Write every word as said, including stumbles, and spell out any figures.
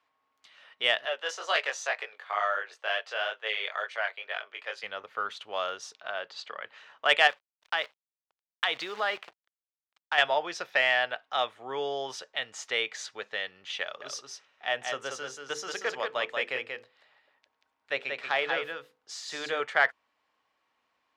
Yeah, uh, this is like a second card that uh, they are tracking down because you know the first was uh, destroyed. Like I, I, I do like. I am always a fan of rules and stakes within shows, and so and this so is this is this is a good, is a good one. one. Like, like they can, they can, they can kind, kind of pseudo track